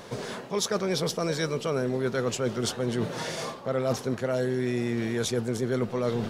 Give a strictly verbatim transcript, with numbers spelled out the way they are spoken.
Polska to nie są Stany Zjednoczone. Mówię to jako człowiek, który spędził parę lat w tym kraju i jest jednym z niewielu Polaków,